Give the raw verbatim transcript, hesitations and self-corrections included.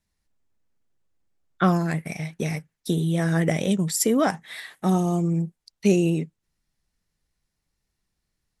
Ờ, dạ, dạ chị ờ, đợi em một xíu à. Ờ, thì